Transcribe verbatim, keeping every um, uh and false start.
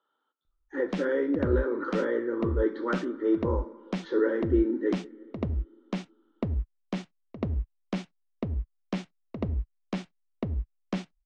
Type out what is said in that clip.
I found a little crowd of about twenty people surrounding the